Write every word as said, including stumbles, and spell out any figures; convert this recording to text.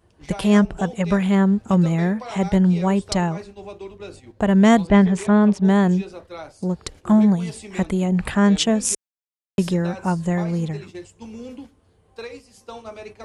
The camp of Ibrahim Omer had been wiped out, but Ahmed Ben Hassan's men looked only at the unconscious figure of their leader.